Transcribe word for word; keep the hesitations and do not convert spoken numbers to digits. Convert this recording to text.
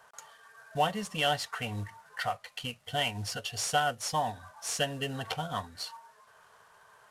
Why does the ice cream truck keep playing such a sad song, Send in the Clowns?